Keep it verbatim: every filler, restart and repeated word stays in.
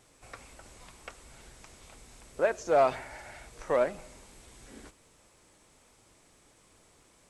Let's uh, pray.